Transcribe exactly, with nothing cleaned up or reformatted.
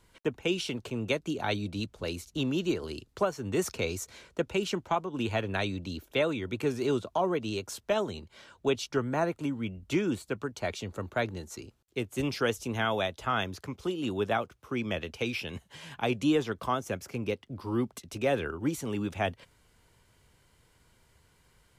the patient can get the I U D placed immediately. Plus, in this case, the patient probably had an I U D failure because it was already expelling, which dramatically reduced the protection from pregnancy. It's interesting how, at times, completely without premeditation, ideas or concepts can get grouped together. Recently, we've had